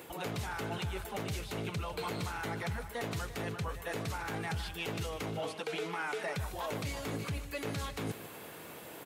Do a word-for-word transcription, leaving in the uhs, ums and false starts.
all the time. Only if, only if she can blow my mind. I got hurt, that murk, that work, that's fine. Now she in love, wants to be mine, that quote. I feel you creeping, I can